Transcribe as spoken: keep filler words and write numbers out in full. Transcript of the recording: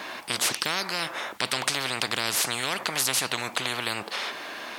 и Чикаго. Потом Кливленд играет с Нью-Йорком. Здесь, я думаю, Кливленд